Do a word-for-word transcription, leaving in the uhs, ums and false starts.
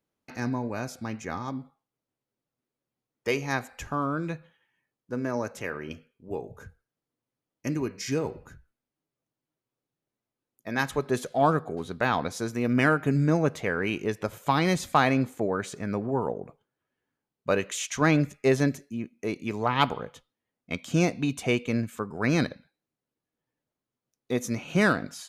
M O S, my job, they have turned the military woke into a joke. And that's what this article is about. It says the American military is the finest fighting force in the world, but its strength isn't e- elaborate and can't be taken for granted. Its inherent